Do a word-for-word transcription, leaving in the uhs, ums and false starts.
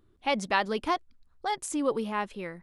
Head's badly cut. Let's see what we have here.